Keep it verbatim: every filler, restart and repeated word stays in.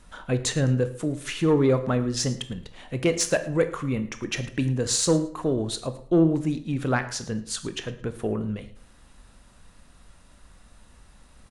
I turned the full fury of my resentment against that recreant which had been the sole cause of all the evil accidents which had befallen me.